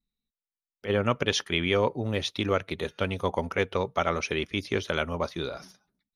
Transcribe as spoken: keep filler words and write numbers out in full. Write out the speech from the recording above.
Pero no prescribió un estilo arquitectónico concreto para los edificios de la nueva ciudad.